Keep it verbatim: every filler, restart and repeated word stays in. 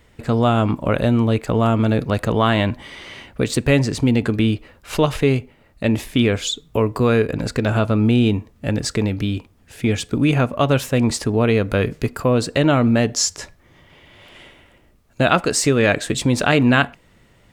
like a lamb or in like a lamb and out like a lion, which depends. It's meaning it could be fluffy and fierce, or go out and it's going to have a mane and it's going to be fierce. But we have other things to worry about, because in our midst, now I've got celiac, which means I nat